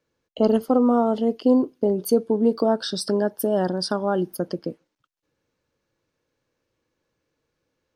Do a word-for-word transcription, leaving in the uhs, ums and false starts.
Erreforma horrekin pentsio publikoak sostengatzea errazagoa litzateke.